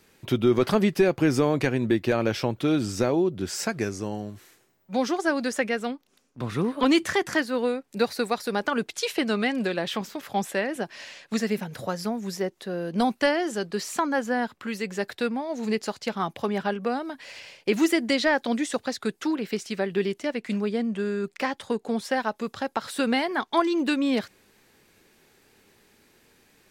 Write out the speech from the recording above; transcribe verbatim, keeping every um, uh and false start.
De votre invitée à présent, Karine Bécard, la chanteuse Zao de Sagazan. Bonjour Zao de Sagazan. Bonjour. On est très très heureux de recevoir ce matin le petit phénomène de la chanson française. Vous avez vingt-trois ans, vous êtes nantaise, de Saint-Nazaire plus exactement. Vous venez de sortir un premier album et vous êtes déjà attendue sur presque tous les festivals de l'été avec une moyenne de quatre concerts à peu près par semaine, en ligne de mire.